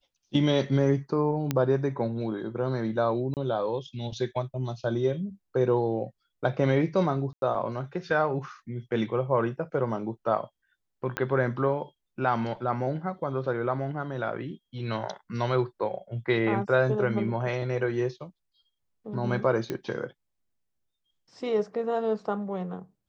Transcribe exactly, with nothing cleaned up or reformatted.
Y me, me he visto varias de Conjuro. Yo creo que me vi la uno, la dos, no sé cuántas más salieron, pero las que me he visto me han gustado. No es que sea uf, mis películas favoritas, pero me han gustado. Porque, por ejemplo, la, mo- la monja, cuando salió la monja me la vi y no, no me gustó. Aunque Ah, entra sí, dentro del mismo género y eso, no me ujú. pareció chévere. Sí, es que esa no es tan buena.